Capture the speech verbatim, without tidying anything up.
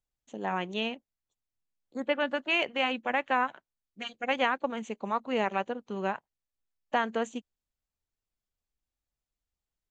Se la bañé. Y te cuento que de ahí para acá, de ahí para allá, comencé como a cuidar la tortuga, tanto así